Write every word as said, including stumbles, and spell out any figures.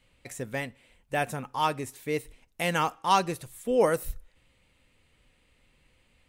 Next event, that's on August fifth. And on August fourth,